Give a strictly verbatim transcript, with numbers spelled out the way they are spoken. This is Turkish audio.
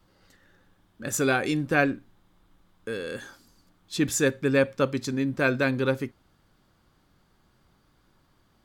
Mesela Intel e, chipsetli laptop için Intel'den grafik